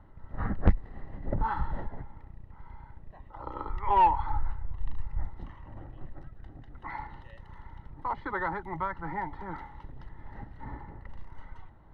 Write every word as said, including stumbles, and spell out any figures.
Oh shit, I got hit in the back of the hand too.